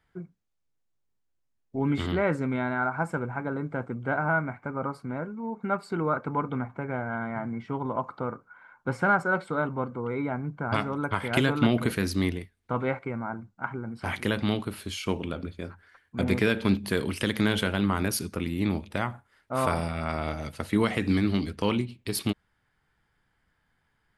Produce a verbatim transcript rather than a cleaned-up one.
ومش مم. لازم يعني، على حسب الحاجة اللي انت هتبدأها محتاجة راس مال، وفي نفس الوقت برضو محتاجة يعني شغل اكتر. بس انا هسألك سؤال برضو، ايه يعني، انت عايز ه- اقول لك هحكي عايز اقول لك موقف لك يا زميلي. طب احكي يا معلم، احلى مسا هحكي عليك. لك موقف في الشغل قبل كده. قبل كده ماشي. كنت قلت لك ان انا شغال مع ناس ايطاليين وبتاع. ف... اه. ففي واحد منهم ايطالي اسمه